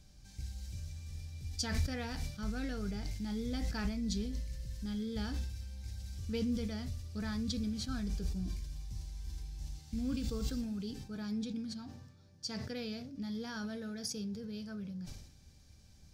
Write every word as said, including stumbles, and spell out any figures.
சர்க்கரை அவளோட நல்லா கரைஞ்சி நல்லா வெந்துட ஒரு அஞ்சு நிமிஷம் எடுத்துக்கும். மூடி போட்டு மூடி ஒரு அஞ்சு நிமிஷம் சர்க்கரையை நல்லா அவளோட சேர்ந்து வேக விடுங்க.